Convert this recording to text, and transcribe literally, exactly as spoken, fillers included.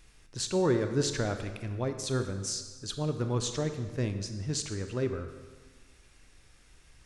The story of this traffic in white servants is one of the most striking things in the history of labor.